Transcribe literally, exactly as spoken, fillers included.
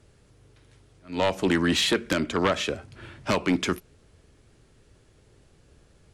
Unlawfully reship them to Russia, helping to